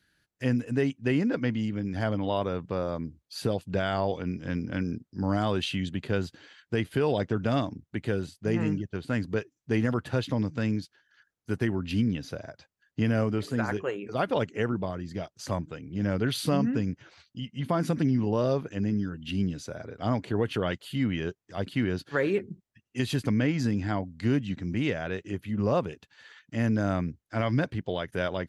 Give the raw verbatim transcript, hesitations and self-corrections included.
And they, they end up maybe even having a lot of um, self-doubt and, and, and morale issues because they feel like they're dumb because they mm-hmm. didn't get those things, but they never touched on the things that they were genius at. You know, those exactly. things that, 'cause I feel like everybody's got something, you know, there's something, mm-hmm. you, you find something you love and then you're a genius at it. I don't care what your I Q is, I Q is. Right. It's just amazing how good you can be at it if you love it. And, um, and I've met people like that. Like